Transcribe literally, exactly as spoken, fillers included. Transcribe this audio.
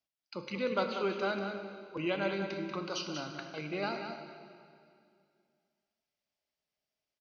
Tokiren batzuetan, oihanaren trinkotasunak airea